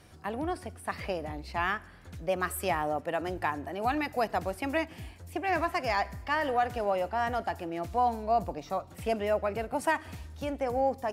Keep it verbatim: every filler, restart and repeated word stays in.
Algunos exageran ya demasiado, pero me encantan. Igual me cuesta, porque siempre, siempre me pasa que a cada lugar que voy o cada nota que me opongo, porque yo siempre digo cualquier cosa, ¿quién te gusta?